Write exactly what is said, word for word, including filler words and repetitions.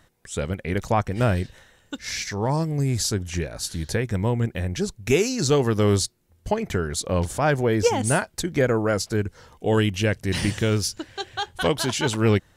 seven, eight o'clock at night, strongly suggest you take a moment and just gaze over those pointers of five ways yes. not to get arrested or ejected, because, folks, it's just really